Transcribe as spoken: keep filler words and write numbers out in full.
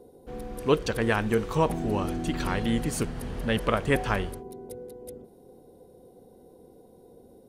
รถจักรยานยนต์ครอบครัวที่ขายดีที่สุดในประเทศไทย